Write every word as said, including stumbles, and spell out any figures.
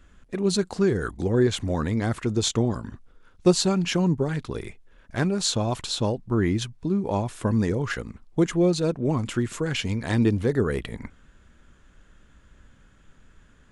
It was a clear, glorious morning after the storm. The sun shone brightly, and a soft salt breeze blew off from the ocean, which was at once refreshing and invigorating.